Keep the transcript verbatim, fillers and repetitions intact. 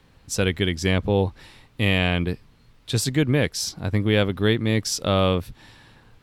set a good example, and just a good mix. I think we have a great mix of